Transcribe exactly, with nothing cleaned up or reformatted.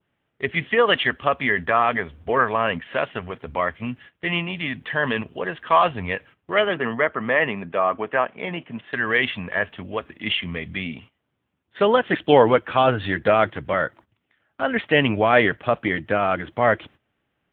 If you feel that your puppy or dog is borderline excessive with the barking, then you need to determine what is causing it rather than reprimanding the dog without any consideration as to what the issue may be. So let's explore what causes your dog to bark. Understanding why your puppy or dog is barking